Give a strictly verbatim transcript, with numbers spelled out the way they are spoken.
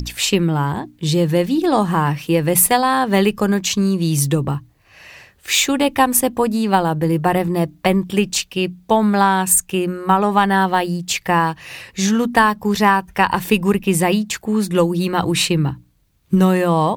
všimla, že ve výlohách je veselá velikonoční výzdoba. Všude, kam se podívala, byly barevné pentličky, pomlásky, malovaná vajíčka, žlutá kuřátka a figurky zajíčků s dlouhýma ušima. No jo,